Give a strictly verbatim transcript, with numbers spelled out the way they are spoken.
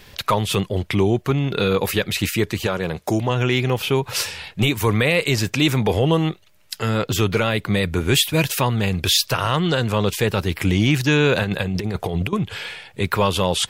kansen ontlopen, uh, of je hebt misschien veertig jaar in een coma gelegen of zo. Nee, voor mij is het leven begonnen uh, zodra ik mij bewust werd van mijn bestaan en van het feit dat ik leefde en, en dingen kon doen. Ik was als